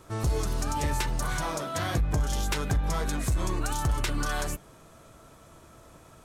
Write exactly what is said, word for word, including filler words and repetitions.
Если похолодает позже, что-то кладем в сумку, что-то мы оставим.